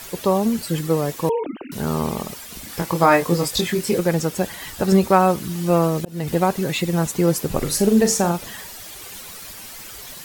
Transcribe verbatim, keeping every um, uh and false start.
o tom, což bylo jako uh, taková jako zastřešující organizace. Ta vznikla v dnech devátého až jedenáctého listopadu sedmdesát.